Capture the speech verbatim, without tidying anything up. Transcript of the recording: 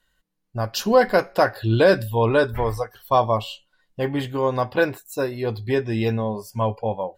Na człeka tak ledwo, ledwo zakrwawasz, jakbyś go na prędce i od biedy jeno zmałpował.